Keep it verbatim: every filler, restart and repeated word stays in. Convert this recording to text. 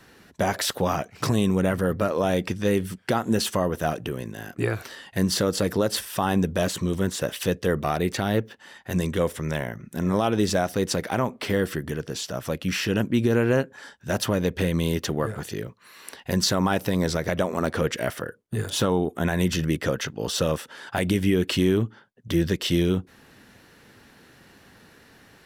back squat, clean, whatever. But like they've gotten this far without doing that. Yeah. And so it's like, let's find the best movements that fit their body type and then go from there. And a lot of these athletes, like, I don't care if you're good at this stuff. Like, you shouldn't be good at it. That's why they pay me to work yeah. with you. And so my thing is like, I don't want to coach effort. Yeah. So, and I need you to be coachable. So if I give you a cue, do the cue.